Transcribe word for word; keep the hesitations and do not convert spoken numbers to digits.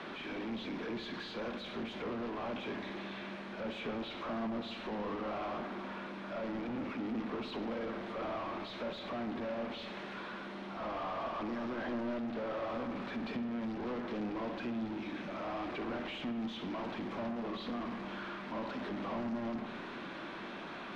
James and basic sets, first order logic uh, shows promise for uh, a universal way of uh, specifying depths. Uh, on the other hand, uh, continuing work in multi-directions, uh, multi-formalism, multi-component,